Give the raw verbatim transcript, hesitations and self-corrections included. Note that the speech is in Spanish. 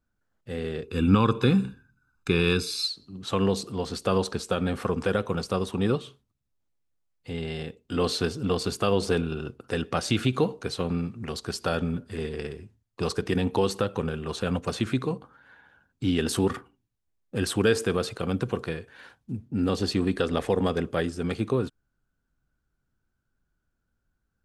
Eh, el norte, que es, son los, los estados que están en frontera con Estados Unidos. Eh, los, es- los estados del, del Pacífico, que son los que están, eh, los que tienen costa con el Océano Pacífico, y el sur, el sureste básicamente, porque no sé si ubicas la forma del país de México.